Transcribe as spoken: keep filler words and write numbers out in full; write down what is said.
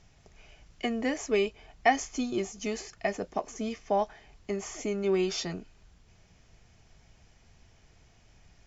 In this way, S T is used as a proxy for insinuation.